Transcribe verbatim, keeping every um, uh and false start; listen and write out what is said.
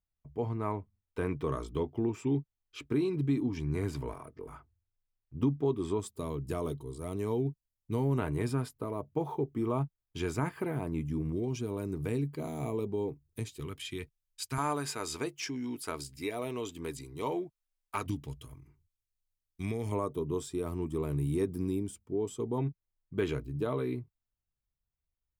a pohnal tentoraz do klusu, šprint by už nezvládla. Dupot zostal ďaleko za ňou, no ona nezastala, pochopila, že zachrániť ju môže len veľká, alebo ešte lepšie, stále sa zväčšujúca vzdialenosť medzi ňou a Dupotom. Mohla to dosiahnuť len jedným spôsobom, bežať ďalej